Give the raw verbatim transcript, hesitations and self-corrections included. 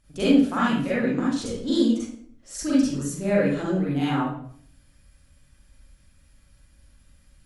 didn't find very much to eat. Squinty was very hungry now.